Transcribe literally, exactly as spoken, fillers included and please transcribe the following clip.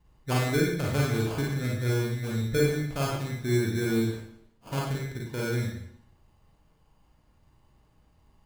London, a homeless sitting and hurling and pleasant passing through the hills, heartening to turning.